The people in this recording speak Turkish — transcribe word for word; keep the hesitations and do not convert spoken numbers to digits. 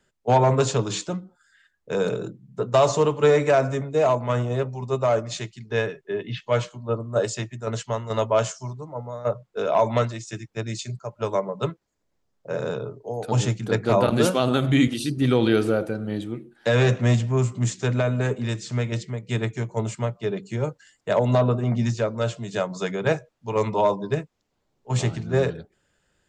O alanda çalıştım. Ee, Daha sonra buraya geldiğimde Almanya'ya burada da aynı şekilde e, iş başvurularında S A P danışmanlığına başvurdum ama e, Almanca istedikleri için kabul olamadım. Ee, o, o Tabii şekilde da, da kaldı. danışmanlığın büyük işi dil oluyor zaten mecbur. Evet, mecbur müşterilerle iletişime geçmek gerekiyor, konuşmak gerekiyor. Ya onlarla da İngilizce anlaşmayacağımıza göre buranın doğal dili o Aynen şekilde öyle.